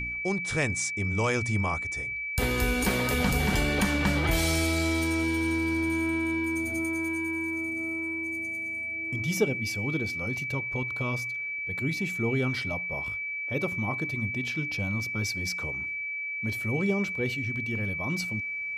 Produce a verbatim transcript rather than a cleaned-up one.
und Trends im Loyalty Marketing. In dieser Episode des Loyalty Talk Podcast begrüße ich Florian Schlappach, Head of Marketing and Digital Channels bei Swisscom. Mit Florian spreche ich über die Relevanz von